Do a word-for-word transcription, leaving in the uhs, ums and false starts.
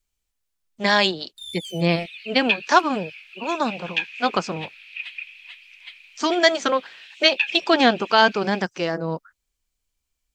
ないですね。でも多分、どうなんだろう。なんかその、そんなにその、ね、ひこにゃんとか、あとなんだっけ、あの